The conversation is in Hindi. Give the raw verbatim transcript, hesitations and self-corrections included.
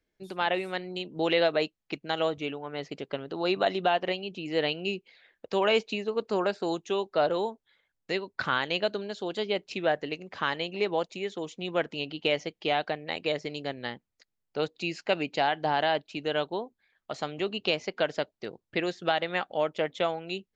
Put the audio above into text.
तुम्हारा भी मन नहीं बोलेगा भाई कितना लॉस झेलूंगा मैं इसके चक्कर में, तो वही वाली बात रहेंगी, चीजें रहेंगी। थोड़ा इस चीजों को थोड़ा सोचो करो। देखो खाने का तुमने सोचा ये अच्छी बात है, लेकिन खाने के लिए बहुत चीजें सोचनी पड़ती हैं कि कैसे क्या करना है कैसे नहीं करना है। तो उस चीज का विचारधारा अच्छी तरह को और समझो कि कैसे कर सकते हो, फिर उस बारे में और चर्चा होंगी।